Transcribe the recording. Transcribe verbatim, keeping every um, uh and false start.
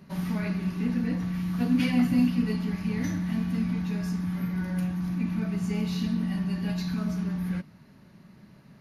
For a little bit, but again I thank you that you're here, and thank you, Joseph, for your improvisation and the Dutch Consulate.